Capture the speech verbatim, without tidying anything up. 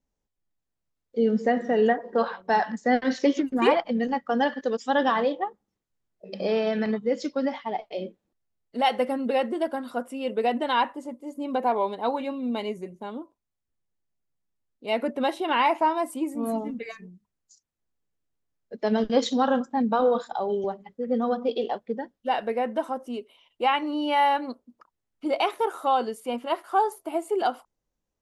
المسلسل ده تحفة، بس أنا مشكلتي شفتيه؟ معاه إن أنا القناة اللي كنت بتفرج عليها آه، ما نزلتش كل الحلقات. لا ده كان بجد، ده كان خطير بجد. انا قعدت ست سنين بتابعه من اول يوم ما نزل، فاهمه؟ يعني كنت ماشيه معاه، فاهمه؟ سيزون سيزون اه. بجد. طب ما جاش مرة مثلا بوخ أو حسيت إن هو تقل أو كده؟ لا بجد خطير. يعني آم، في الاخر خالص، يعني في الاخر خالص تحسي الافكار